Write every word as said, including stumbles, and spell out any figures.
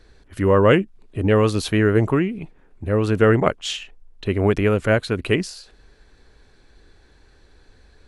If you are right, it narrows the sphere of inquiry, narrows it very much. Taken with the other facts of the case,